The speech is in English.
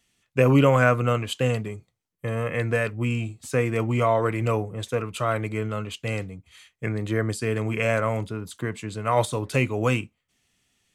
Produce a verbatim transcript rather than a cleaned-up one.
that we don't have an understanding, uh, and that we say that we already know instead of trying to get an understanding. And then Jeremy said, and we add on to the scriptures and also take away